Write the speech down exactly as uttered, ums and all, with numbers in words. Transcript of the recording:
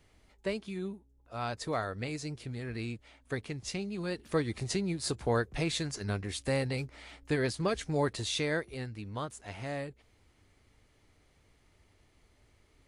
Thank you uh, to our amazing community for continue it, for your continued support, patience, and understanding. There is much more to share in the months ahead.